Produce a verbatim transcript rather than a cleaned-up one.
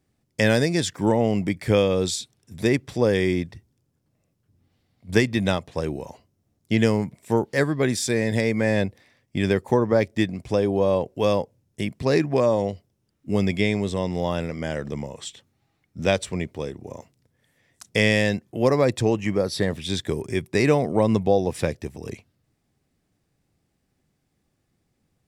And I think it's grown because they played, they did not play well. You know, for everybody saying, hey, man, you know, their quarterback didn't play well. Well, he played well when the game was on the line and it mattered the most. That's when he played well. And what have I told you about San Francisco? If they don't run the ball effectively,